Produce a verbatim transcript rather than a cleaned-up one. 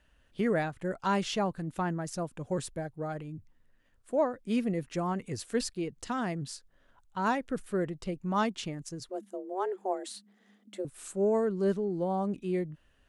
Hereafter I shall confine myself to horseback riding, for even if John is frisky at times, I prefer to take my chances with the one horse to four little long-eared